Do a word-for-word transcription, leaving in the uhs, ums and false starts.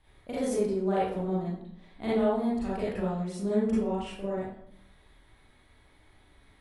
It is a delightful moment, and all Nantucket dwellers learn to watch for it.